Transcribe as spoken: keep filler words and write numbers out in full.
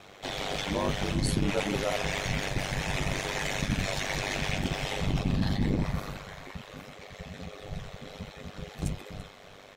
बहुत ही सुंदर नज़ारा है।